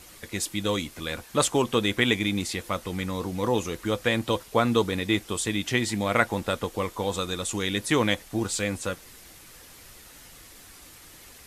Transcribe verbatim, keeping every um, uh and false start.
che sfidò Hitler. L'ascolto dei pellegrini si è fatto meno rumoroso e più attento quando Benedetto sedicesimo ha raccontato qualcosa della sua elezione, pur senza